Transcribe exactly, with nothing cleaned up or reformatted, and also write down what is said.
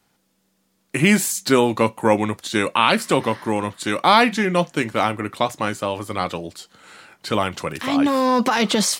He's still got growing up to do. I've still got growing up to do. I do not think that I'm going to class myself as an adult till I'm twenty-five. I know, but I just